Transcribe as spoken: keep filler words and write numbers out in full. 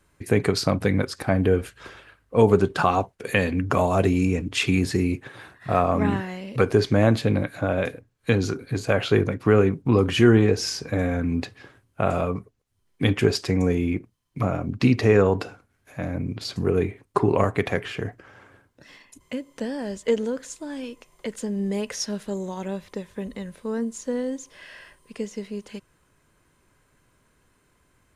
think of something that's kind of over the top and gaudy and cheesy. Um, Right. but this mansion uh, is is actually like really luxurious and uh, interestingly um, detailed and some really cool architecture. It does. It looks like it's a mix of a lot of different influences because if you take